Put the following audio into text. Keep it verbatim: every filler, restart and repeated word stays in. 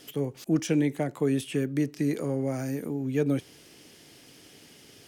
učenika koji će biti ovaj, u jednoj